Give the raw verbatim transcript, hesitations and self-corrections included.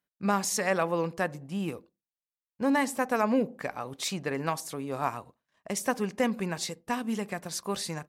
Ma se è la volontà di Dio, non è stata la mucca a uccidere il nostro Joao, è stato il tempo inaccettabile che ha trascorso in attesa